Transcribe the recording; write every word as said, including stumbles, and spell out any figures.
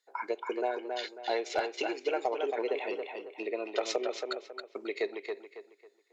حاجات كلها هيبقى هتيجي في بالك على طول الحاجات الحلوه اللي كانت بتحصل لك قبل كده.